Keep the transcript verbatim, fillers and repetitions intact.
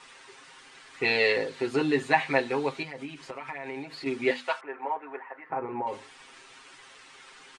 في في ظل الزحمة اللي هو فيها دي بصراحة، يعني نفسي بيشتاق للماضي والحديث عن الماضي.